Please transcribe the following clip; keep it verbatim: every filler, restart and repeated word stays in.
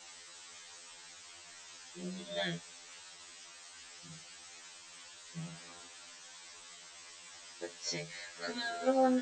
Mm. 그치. 그런